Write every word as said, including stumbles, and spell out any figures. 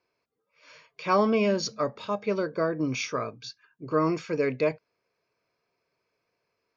Kalmias are popular garden shrubs, grown for their decorative